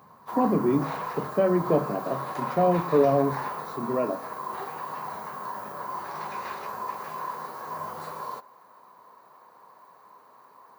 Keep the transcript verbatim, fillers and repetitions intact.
Probably the fairy godmother in Charles Perrault's Cinderella.